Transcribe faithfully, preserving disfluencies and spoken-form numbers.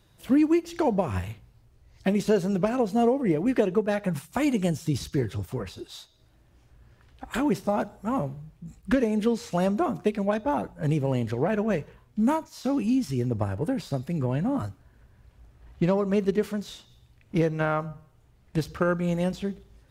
Three weeks go by. And he says, and the battle's not over yet. We've got to go back and fight against these spiritual forces. I always thought, oh, good angels, slam dunk. They can wipe out an evil angel right away. Not so easy in the Bible. There's something going on. You know what made the difference in um, this prayer being answered?